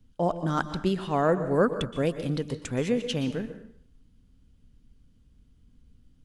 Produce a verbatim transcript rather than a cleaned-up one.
ought not to be hard work to break into the treasure chamber.